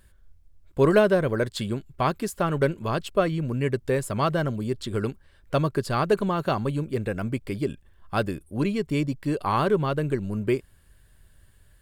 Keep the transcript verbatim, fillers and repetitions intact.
பொருளாதார வளர்ச்சியும், பாகிஸ்தானுடன் வாஜ்பாயி முன்னெடுத்த சமாதான முயற்சிகளும் தமக்குச் சாதகமாக அமையும் என்ற நம்பிக்கையில், அது உரிய தேதிக்கு ஆறு மாதங்கள் முன்பே